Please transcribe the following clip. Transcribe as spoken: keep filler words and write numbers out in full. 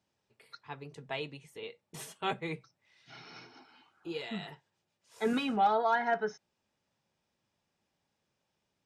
having to babysit. So, yeah. And meanwhile, I have a